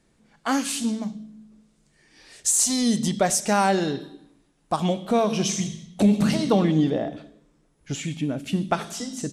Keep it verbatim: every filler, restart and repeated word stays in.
Infiniment. Si, dit Pascal, par mon corps je suis compris dans l'univers, je suis une infime partie de cette